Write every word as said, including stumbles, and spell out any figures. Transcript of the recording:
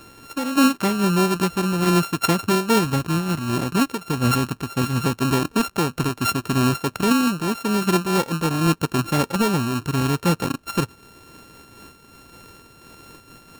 Перевоникання мови для формування сучасної боєздатної армії. Однак, як заважити почать газету «Дон Іско», політичне керівництво Кремля досі не зробило оборонний потенціал головним пріоритетом.